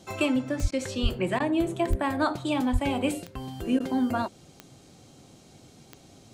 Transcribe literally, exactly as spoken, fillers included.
県水戸市出身ウェザーニュースキャスターの檜谷正也です。冬本番